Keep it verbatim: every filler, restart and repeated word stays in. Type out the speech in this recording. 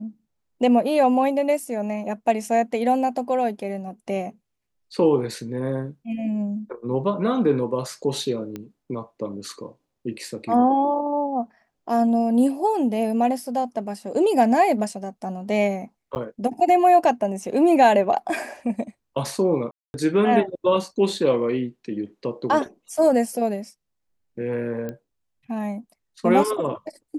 でもいい思い出ですよね。やっぱりそうやっていろんなところ行けるのって。そうですね。うん。伸ば、なんでノバスコシアになったんですか、行き先が。ああ、あの、日本で生まれ育った場所、海がない場所だったので、はい。どこでもよかったんですよ。海があれば。あ、そうなん。自分ではい。ノバスコシアがいいって言ったってこと。あ、そうです、そうです。えー、はい。そノバスコ、れは、